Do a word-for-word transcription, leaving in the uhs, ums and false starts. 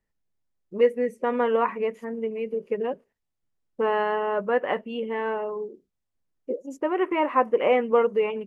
بيزنس، فاهمة اللي هو حاجات هاند ميد وكده. فبادئة فيها و- مستمرة فيها لحد الآن برضو يعني